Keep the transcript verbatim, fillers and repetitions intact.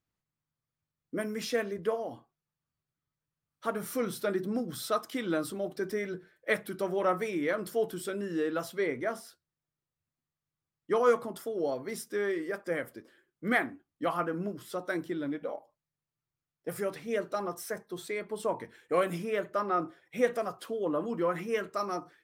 Men Michelle idag hade fullständigt mosat killen som åkte till ett av våra V M tjugohundranio i Las Vegas. Ja, jag kom tvåa. Visst, det är jättehäftigt. Men jag hade mosat den killen idag. Därför jag har ett helt annat sätt att se på saker. Jag har en helt annan, helt annat tålamod. Jag har en helt annan,